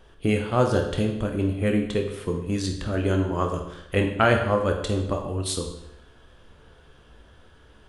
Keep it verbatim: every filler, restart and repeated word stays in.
He has a temper inherited from his Italian mother, and I have a temper also.